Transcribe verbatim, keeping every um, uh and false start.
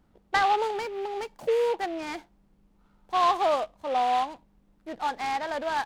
แปลว่ามึงไม่มึงไม่คู่กันไงพอเหอะขอร้องหยุดอ่อนแอได้แล้วด้วย